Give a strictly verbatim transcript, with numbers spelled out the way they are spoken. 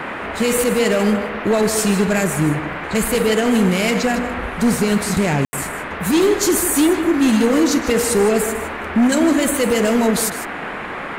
receberão o Auxílio Brasil. Receberão, em média, duzentos reais. vinte e cinco milhões de pessoas não receberão auxílio.